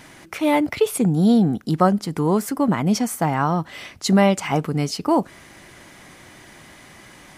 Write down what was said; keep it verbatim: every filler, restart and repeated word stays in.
쾌한 크리스님, 이번 주도 수고 많으셨어요. 주말 잘 보내시고